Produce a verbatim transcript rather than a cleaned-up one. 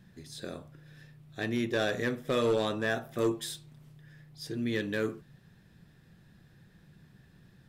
So I need uh, info on that, folks. Send me a note.